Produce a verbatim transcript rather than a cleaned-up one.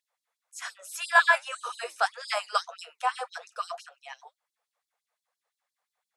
陳師奶要去粉嶺樂明街搵個朋友。